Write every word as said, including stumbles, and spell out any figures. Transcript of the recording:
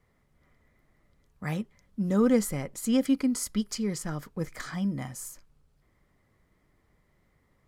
right? Notice it. See if you can speak to yourself with kindness.